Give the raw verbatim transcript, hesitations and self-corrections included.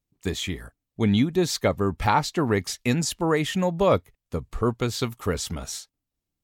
this year when you discover Pastor Rick's inspirational book, The Purpose of Christmas.